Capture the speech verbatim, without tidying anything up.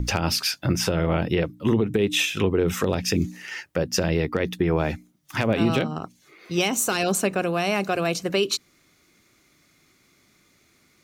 tasks. And so, uh, yeah, a little bit of beach, a little bit of relaxing, but uh, yeah, great to be away. How about oh, you, Jo? Yes, I also got away. I got away to the beach.